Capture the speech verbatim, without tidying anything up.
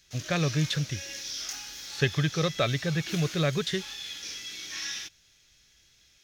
ଟଙ୍କା ଲଗେଇଛନ୍ତି ସେଗୁଡ଼ିକର ତାଲିକା ଦେଖି ମୋତେ ଲାଗୁଛି